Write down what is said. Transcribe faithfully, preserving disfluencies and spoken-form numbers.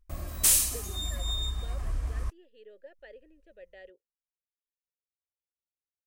జాతీయ హీరోగా పరిగణించబడ్డారు.